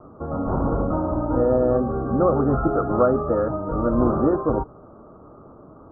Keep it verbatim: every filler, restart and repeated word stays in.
And you know what, we're going to keep it right there. And we're going to move this little